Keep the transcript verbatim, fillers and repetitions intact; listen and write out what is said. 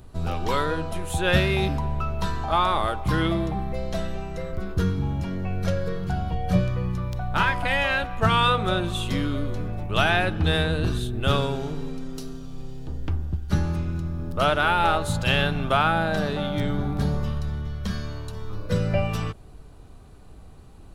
The words you say are true. I can't promise you gladness, no, but I'll stand by you.